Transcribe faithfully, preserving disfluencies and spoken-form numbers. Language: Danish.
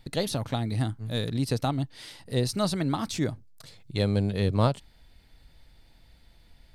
begrebsafklaring det her, mm. øh, lige til at starte med. Øh, sådan noget som en martyr. Jamen, øh, martyr